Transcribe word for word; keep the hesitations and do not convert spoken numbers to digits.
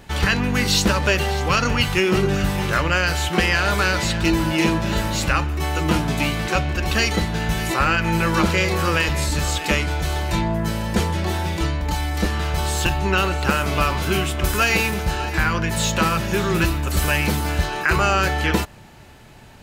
Can we stop it? What do we do? Don't ask me, I'm asking you. Stop the movie, cut the tape, find the rocket, let's escape. Sitting on a time bomb, who's to blame? How did it start? Who lit the flame? Am I guilty?